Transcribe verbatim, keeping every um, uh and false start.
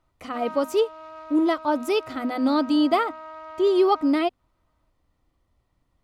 खाएपछि उनलाई अझै खान नदिइँदा ती युवक नाइ